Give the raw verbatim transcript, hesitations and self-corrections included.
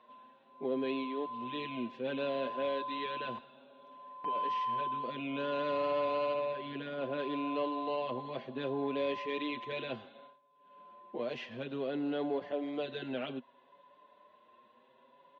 ومن يضلل فلا هادي له، وأشهد أن لا إله إلا الله وحده لا شريك له، وأشهد أن محمدًا عبده